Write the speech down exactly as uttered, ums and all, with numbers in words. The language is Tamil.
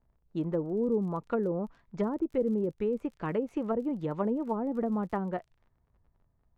இந்த ஊரும் மக்களும் ஜாதி பெருமைய பேசி கடைசி வரையும் எவனையும் வாழ விட மாட்டாங்க.